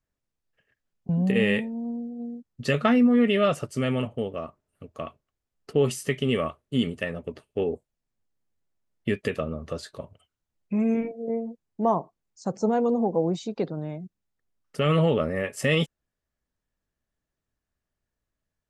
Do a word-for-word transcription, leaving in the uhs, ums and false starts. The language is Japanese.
うーで、ん。じゃがいもよりはさつまいもの方が、なんか、糖質的にはいいみたいなことを言ってたな、確か。へえ。まあ、さつまいもの方が美味しいけどね。さつまいもの方がね、繊維